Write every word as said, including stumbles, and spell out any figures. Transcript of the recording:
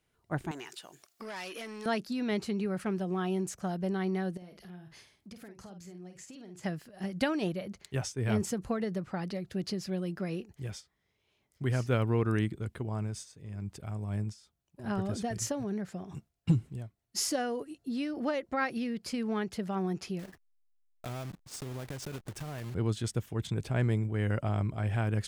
or financial. Right. And like you mentioned, you were from the Lions Club, and I know that uh, different clubs in Lake Stevens have uh, donated. Yes, they have. And supported the project, which is really great. Yes. We have the Rotary, the Kiwanis, and uh, Lions. Oh, that's so wonderful. Yeah. So you, what brought you to want to volunteer? Um, so like I said at the time, it was just a fortunate timing where um, I had extra